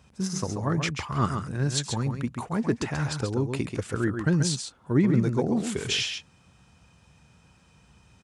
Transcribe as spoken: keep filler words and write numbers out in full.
This is a large pond, and it's going to be quite a task to locate the fairy prince or even the goldfish.